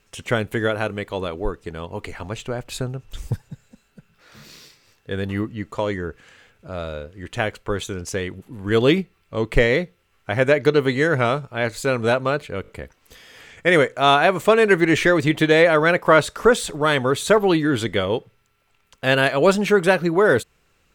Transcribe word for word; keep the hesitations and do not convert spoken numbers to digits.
to try and figure out how to make all that work, you know. Okay, how much do I have to send them? And then you, you call your uh, your tax person and say, really? Okay. I had that good of a year, huh? I have to send them that much? Okay. Anyway, uh, I have a fun interview to share with you today. I ran across Chris Reimer several years ago, and I, I wasn't sure exactly where.